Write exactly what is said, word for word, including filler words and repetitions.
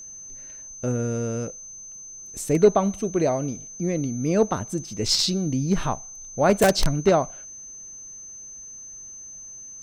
呃，谁都帮助不了你，因为你没有把自己的心理好。我一直在强调，